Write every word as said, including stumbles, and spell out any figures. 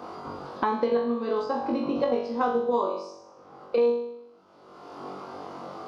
Ante las numerosas críticas hechas a Du Bois,